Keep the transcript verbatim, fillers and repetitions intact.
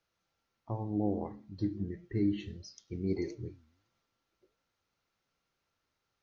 Oh Lord, give me patience immediately.